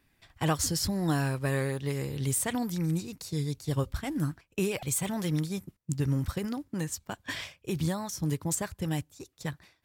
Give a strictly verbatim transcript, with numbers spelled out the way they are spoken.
Alors, ce sont euh, bah, les, les salons d'Émilie qui, qui reprennent. Et les salons d'Émilie, de mon prénom, n'est-ce pas ? Eh bien, sont des concerts thématiques